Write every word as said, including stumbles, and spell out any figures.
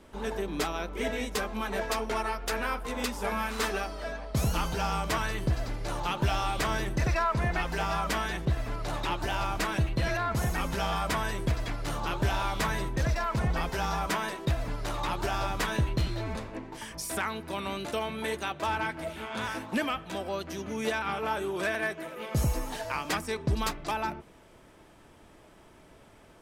Nete maga kiri Chapman e pa wara kana kiri sanganela. Habla mai, habla mai, habla mai, habla mai, habla mai, habla mai, habla mai, habla mai. San kononton me ka barake, ne ma mogo jugu ya ala yo hereke. Amase kuma bala.